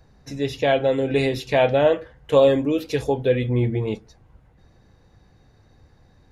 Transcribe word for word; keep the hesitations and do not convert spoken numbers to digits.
تهدیدش کردن و لهش کردن تا امروز که خب دارید میبینید.